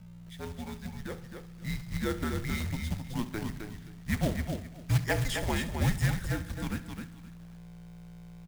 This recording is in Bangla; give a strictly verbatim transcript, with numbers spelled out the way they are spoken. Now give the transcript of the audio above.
সম্পূর্ণ ইয়ারটার বিয়ে হচ্ছে পুরো কাহিনী এবং একই সময়ে ওই জেলখানার ভিতরে